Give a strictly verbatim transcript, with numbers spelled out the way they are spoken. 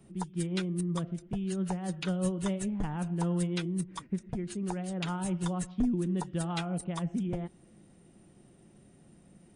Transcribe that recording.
begin, but it feels as though they have no end. His piercing red eyes watch you in the dark as he